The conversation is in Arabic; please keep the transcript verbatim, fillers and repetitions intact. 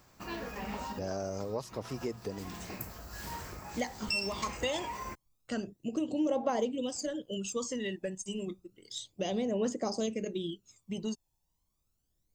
ده واثقة فيه جدا انت. لا هو حرفيا كان ممكن يكون مربع رجله مثلا ومش واصل للبنزين والدبريش بامانه، وماسك عصايه كده بي... بيدوس.